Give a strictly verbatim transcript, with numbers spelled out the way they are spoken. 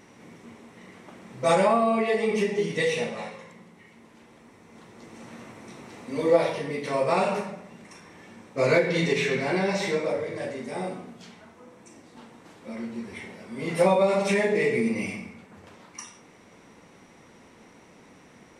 برای اینکه دیده شود. نور وقتی میتابد برای دیده شدن است یا برای ندیدن؟ برای دیده شدن. میتابد که ببینیم.